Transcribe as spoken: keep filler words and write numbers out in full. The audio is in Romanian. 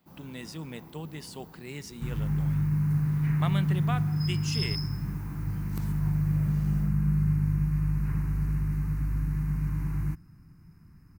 Dumnezeu metode să o creeze El în noi. M-am întrebat de ce.